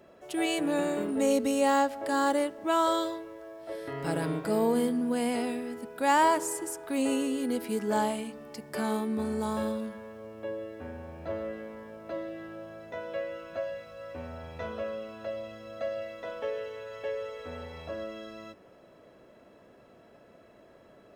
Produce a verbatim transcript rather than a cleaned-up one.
Dreamer, maybe I've got it wrong, but I'm going where the grass is green if you'd like to come along.